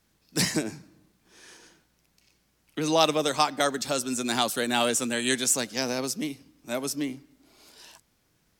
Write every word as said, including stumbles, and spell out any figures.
There's a lot of other hot garbage husbands in the house right now, isn't there? You're just like, yeah, that was me. That was me.